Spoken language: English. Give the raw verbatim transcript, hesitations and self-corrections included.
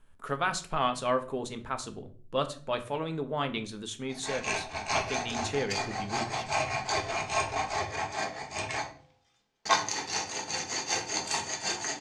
Crevassed parts are of course impassable, but by following the windings of the smooth surface, I think the interior could be reached.